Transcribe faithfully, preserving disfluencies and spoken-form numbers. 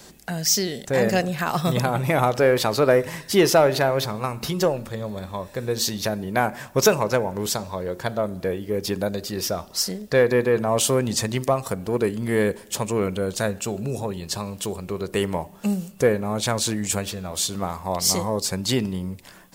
呃，是安可你好，你好，你好。对，我想说来介绍一下，我想让听众朋友们哈更认识一下你。那我正好在网络上哈有看到你的一个简单的介绍，是对对对，然后说你曾经帮很多的音乐创作人的在做幕后演唱，做很多的 demo， 嗯，对，然后像是于传贤老师嘛哈，然后陈建宁。